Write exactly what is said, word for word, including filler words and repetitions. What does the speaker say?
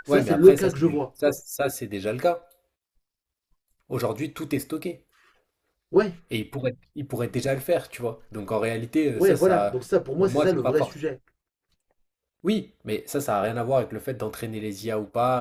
Ça, Ouais, mais c'est le après, ça, cas que c'est je déjà- vois. ça, ça, c'est déjà le cas. Aujourd'hui, tout est stocké. Ouais, Et il pourrait, il pourrait déjà le faire, tu vois. Donc en réalité, euh, ouais, ça, voilà. ça, Donc ça, pour moi, pour c'est moi, ça c'est le pas vrai fort. sujet. Oui, mais ça, ça n'a rien à voir avec le fait d'entraîner les I A ou pas.